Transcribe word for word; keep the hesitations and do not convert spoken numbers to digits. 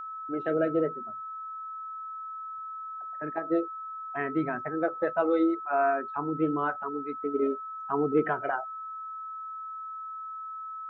তুমি সেগুলো গিয়ে দেখতে পারো। সেখানকার যে আহ, দীঘা, সেখানকার স্পেশাল ওই আহ সামুদ্রিক মাছ, সামুদ্রিক চিংড়ি, সামুদ্রিক কাঁকড়া।